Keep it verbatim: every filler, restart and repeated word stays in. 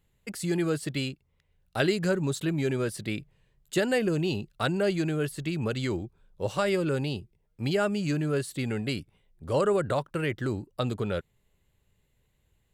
University, Aligarh ముస్లిం university, చెన్నైలోని అన్నా university మరియు ఒహియోలోని మియామి యూనివర్సిటీ నుండి గౌరవ డాక్టరేట్లు అందుకున్నారు.